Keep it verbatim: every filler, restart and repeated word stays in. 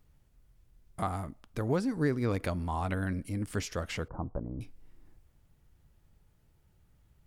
uh, there wasn't really like a modern infrastructure company